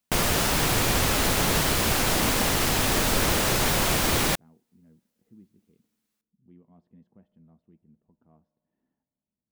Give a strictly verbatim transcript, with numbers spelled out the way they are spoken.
About, you know, who is the kid? We were asking this question last week in the podcast.